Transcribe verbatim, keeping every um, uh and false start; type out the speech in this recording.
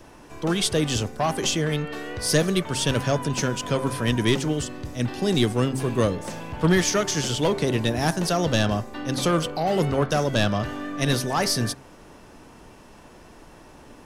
Three stages of profit sharing, seventy percent of health insurance covered for individuals, and plenty of room for growth. Premier Structures is located in Athens, Alabama, and serves all of North Alabama and is licensed